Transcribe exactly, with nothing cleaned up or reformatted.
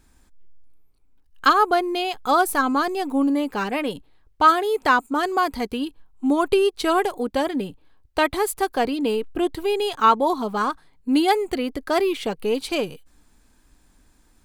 આ બંને અસામાન્ય ગુણને કારણે પાણી તાપમાનમાં થતી મોટી ચઢઊતરને તટસ્થ કરીને પૃથ્વીની આબોહવા નિયંત્રિત કરી શકે છે.